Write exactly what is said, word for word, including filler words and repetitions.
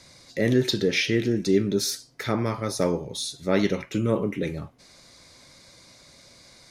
Ähnelte der Schädel dem des Camarasaurus, war jedoch dünner und länger.